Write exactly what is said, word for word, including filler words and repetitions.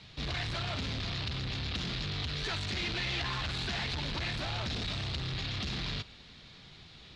Just keep me out of sight, winter.